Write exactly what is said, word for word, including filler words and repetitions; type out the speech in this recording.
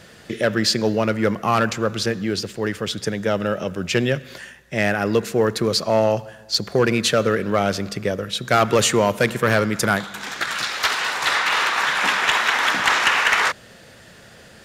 Every single one of you. I'm honored to represent you as the forty-first Lieutenant Governor of Virginia, and I look forward to us all supporting each other and rising together. So God bless you all. Thank you for having me tonight.